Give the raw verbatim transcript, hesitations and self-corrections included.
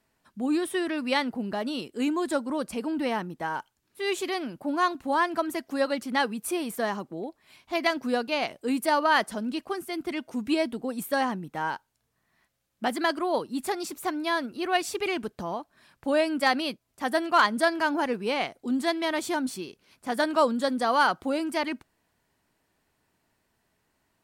모유 수유를 위한 공간이 의무적으로 제공돼야 합니다. 수유실은 공항 보안 검색 구역을 지나 위치해 있어야 하고 해당 구역에 의자와 전기 콘센트를 구비해 두고 있어야 합니다. 마지막으로 이천이십삼년 일월 십일일부터 보행자 및 자전거 안전 강화를 위해 운전면허 시험 시 자전거 운전자와 보행자를